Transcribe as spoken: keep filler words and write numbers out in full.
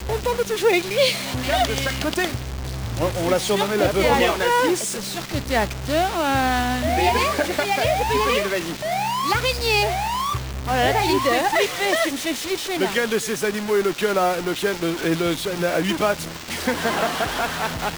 Content de te jouer avec lui. De chaque côté. On, on l'a surnommé la veuve en six. C'est sûr que t'es acteur. Euh... Je peux y aller, je peux y aller, je peux y aller. Vas-y. L'araignée. Oh là là, tu me fais flipper, tu me fais flipper là. Lequel de ces animaux est lequel à, lequel est le, à huit pattes?